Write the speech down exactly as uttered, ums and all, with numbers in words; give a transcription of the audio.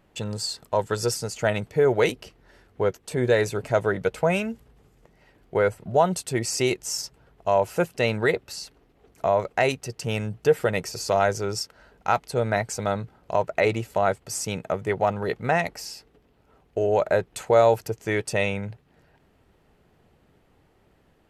of resistance training per week, with two days recovery between, with one to two sets of fifteen reps of eight to ten different exercises up to a maximum of eighty-five percent of their one rep max, or a twelve to thirteen